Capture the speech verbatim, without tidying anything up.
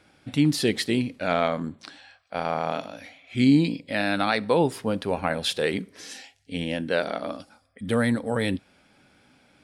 nineteen sixty, um, uh, he and I both went to Ohio State, and uh, during orientation,